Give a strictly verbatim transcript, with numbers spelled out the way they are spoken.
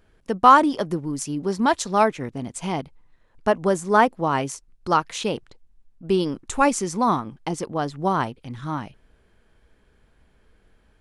The body of the Wuxi was much larger than its head, but was likewise block-shaped, being twice as long as it was wide and high.